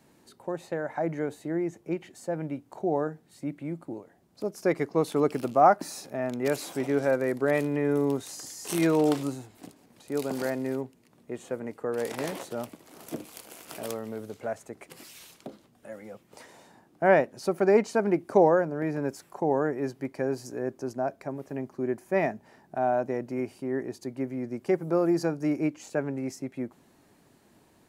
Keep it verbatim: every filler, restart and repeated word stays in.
It's Corsair Hydro Series H seventy Core C P U cooler. So let's take a closer look at the box, and yes, we do have a brand new sealed, sealed and brand new H seventy Core right here. So I will remove the plastic. There we go. All right, so for the H seventy Core, and the reason it's Core is because it does not come with an included fan. Uh, the idea here is to give you the capabilities of the H seventy C P U.